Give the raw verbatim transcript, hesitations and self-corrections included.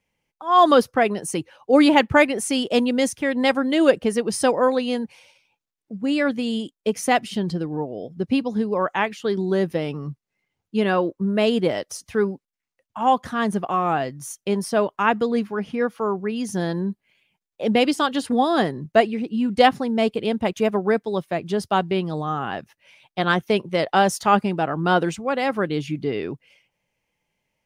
almost pregnancy, or you had pregnancy and you miscarried, never knew it because it was so early in. We are the exception to the rule. The people who are actually living, you know, made it through all kinds of odds. And so I believe we're here for a reason. And maybe it's not just one, but you you definitely make an impact. You have a ripple effect just by being alive. And I think that us talking about our mothers, whatever it is you do,